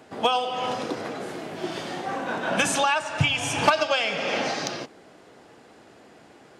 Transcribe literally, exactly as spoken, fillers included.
Well, this last piece, by the way,